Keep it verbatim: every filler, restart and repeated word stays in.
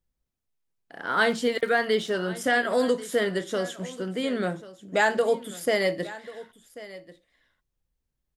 Aynı şeyleri ben de yaşadım. Sen on dokuz senedir çalışmıştın değil mi? Ben de otuz senedir.